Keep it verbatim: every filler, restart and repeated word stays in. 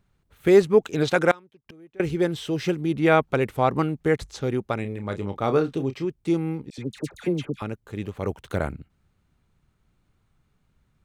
فیس بُک، انسٹاگرام تہٕ ٹوِٹر ہِوین سوشل میڈیا پلیٹ فارمَن پٮ۪ٹھ ژھٲرِو پنٕنۍ مدِ مُقابلہٕ تہٕ وٕچھِو تِم زِ کِتھ کٔنۍ چھِ پانہٕ خرید و فروخت کران۔